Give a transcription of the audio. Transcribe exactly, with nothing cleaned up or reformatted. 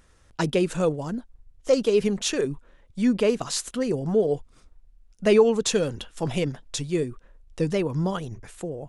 I gave her one, they gave him two, you gave us three or more. They all returned from him to you, though they were mine before.